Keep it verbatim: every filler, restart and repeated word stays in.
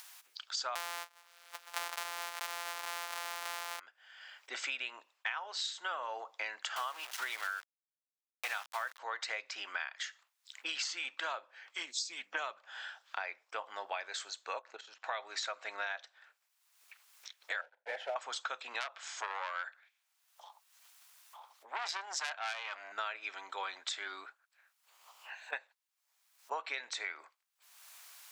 So, defeating Al Snow and Tommy Dreamer in a hardcore tag team match. E C W, E C W. I don't know why this was booked. This was probably something that Eric Bischoff was cooking up for reasons that I am not even going to look into.